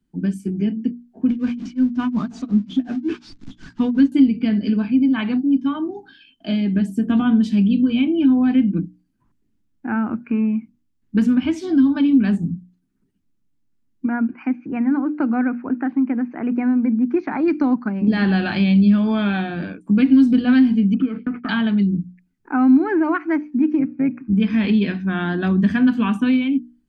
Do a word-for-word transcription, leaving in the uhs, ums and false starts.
بس بجد كل واحد فيهم طعمه أسوأ من اللي قبله. هو بس اللي كان الوحيد اللي عجبني طعمه، آه، بس طبعا مش هجيبه يعني، هو ريد بول. اه اوكي. بس ما بحسش ان هما ليهم لازمة. ما بتحس يعني، انا قلت اجرب وقلت عشان كده اسالك، يعني ما بيديكيش اي طاقه يعني. لا لا لا، يعني هو كوباية موز باللبن هتديكي افكت اعلى منه. او موزه واحده تديكي افكت. دي حقيقة، فلو دخلنا في العصاير يعني